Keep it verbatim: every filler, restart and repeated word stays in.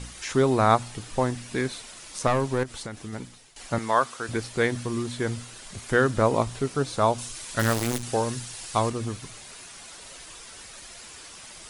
shrill laugh to point this sour grape sentiment, and mark her disdain for Lucian, the fair Bella took herself and her lean form out of the room.